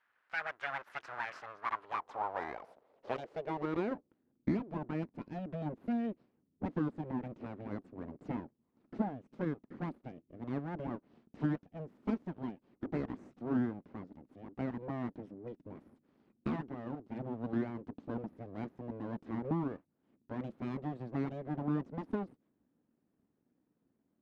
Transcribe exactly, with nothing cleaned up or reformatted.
I would do in situations that have yet to arise. How do you figure that out? And we're back to A, B, and C, with also noting caveats one and two. Please talk constantly on our radio. Talk incessantly about a strong presidency, about America's weakness. Ergo, they will rely on diplomacy less than the military more. Bernie Sanders is not able to launch missiles?